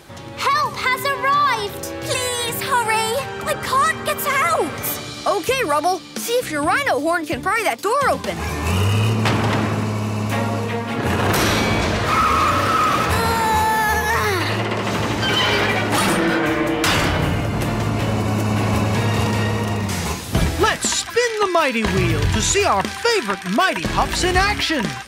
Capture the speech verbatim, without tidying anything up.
Help has arrived! Please, hurry! I can't get out! Okay, Rubble. See if your rhino horn can pry that door open. Let's spin the Mighty Wheel to see our favorite Mighty Pups in action.